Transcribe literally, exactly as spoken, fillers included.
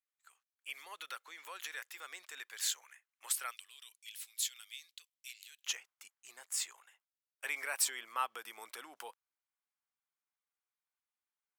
in modo da coinvolgere attivamente le persone, mostrando loro il funzionamento e gli oggetti in azione. Ringrazio il M A B di Montelupo